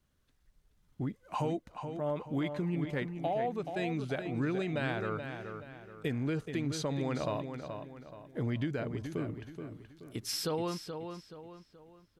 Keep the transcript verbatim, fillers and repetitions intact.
We hope, hope from, we communicate, we communicate all the things, all the that, things really that matter, really matter in lifting, in lifting someone, someone up. up. And we do that, with, we do food. that with food. It's so, it's so, so, so, so